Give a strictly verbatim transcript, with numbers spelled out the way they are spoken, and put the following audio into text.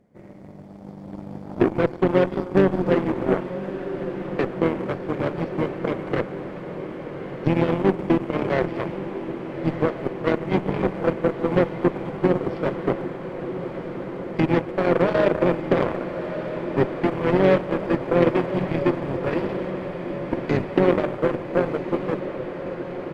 El nacionalismo naivno es un nacionalismo concreto, dinamique et engageant, qui doit se traduire dans le comportement quotidien de chacun. Il n'est pas rare d'entendre des témoignages de ces grands divisés du pays et dont la personne ne peut être.